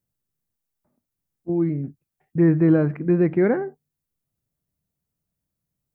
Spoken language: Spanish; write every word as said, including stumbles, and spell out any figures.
Uy, ¿desde las, desde qué hora?